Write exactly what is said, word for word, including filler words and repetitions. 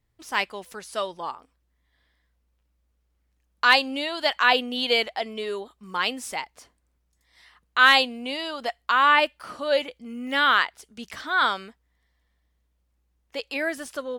cycle for so long. I knew that I needed a new mindset. I knew that I could not become the irresistible